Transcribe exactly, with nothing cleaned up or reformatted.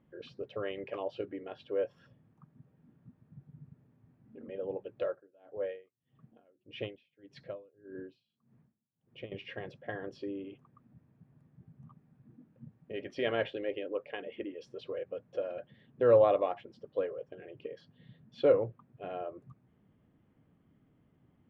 The terrain can also be messed with, you know, made a little bit darker that way. Uh, we can change streets colors, change transparency. You can see I'm actually making it look kind of hideous this way, but uh, there are a lot of options to play with in any case. So um,